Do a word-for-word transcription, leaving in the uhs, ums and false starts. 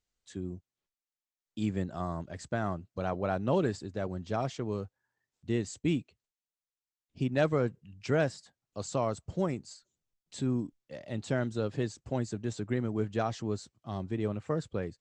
to even um, expound. But I, what I noticed is that when Joshua did speak, he never addressed Asar's points to in terms of his points of disagreement with Joshua's um, video in the first place.